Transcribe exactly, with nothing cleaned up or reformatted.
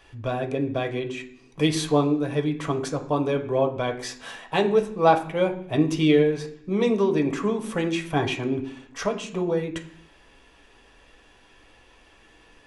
bag and baggage. They swung the heavy trunks up on their broad backs, and with laughter and tears, mingled in true French fashion, trudged away to